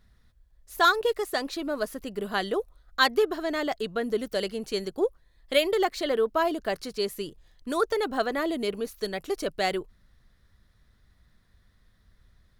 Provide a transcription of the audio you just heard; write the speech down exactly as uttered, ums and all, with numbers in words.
సాంఘిక సంక్షేమ వసతి గృహాల్లో అద్దె భవనాల ఇబ్బందులు తొలగించేందుకు రెండు లక్షల రూపాయలు ఖర్చు చేసి నూతన భవనాలు నిర్మిస్తున్నట్లు చెప్పారు.